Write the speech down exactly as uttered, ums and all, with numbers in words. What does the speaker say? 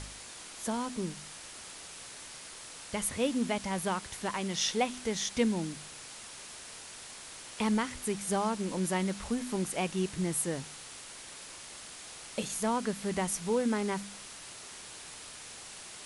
Sorgen. Das Regenwetter sorgt für eine schlechte Stimmung. Er macht sich Sorgen um seine Prüfungsergebnisse. Ich sorge für das Wohl meiner